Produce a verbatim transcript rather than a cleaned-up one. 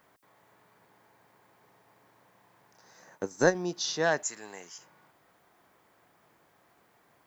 замечательный